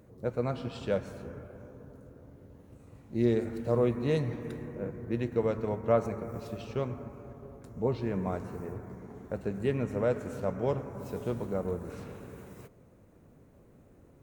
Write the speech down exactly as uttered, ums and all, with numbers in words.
Это наше счастье. И второй день великого этого праздника посвящен Божией Матери. Этот день называется Собор Святой Богородицы.